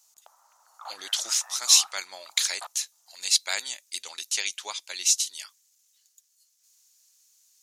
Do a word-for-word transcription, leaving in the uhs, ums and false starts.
On le trouve principalement en Crète, en Espagne et dans les territoires palestiniens.